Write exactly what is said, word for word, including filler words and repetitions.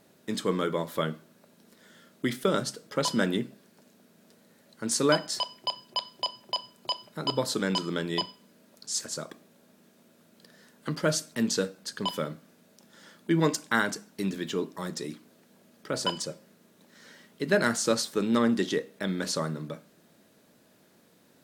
into a mobile phone. We first press Menu and select at the bottom end of the menu Setup and press Enter to confirm. We want Add Individual I D. Press Enter. It then asks us for the nine digit M S I number.